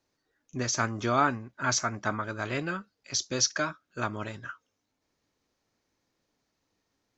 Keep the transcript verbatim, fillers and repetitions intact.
De Sant Joan a Santa Magdalena es pesca la morena.